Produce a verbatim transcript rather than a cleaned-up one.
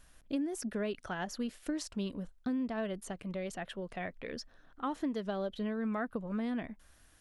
In this great class, we first meet with undoubted secondary sexual characters, often developed in a remarkable manner.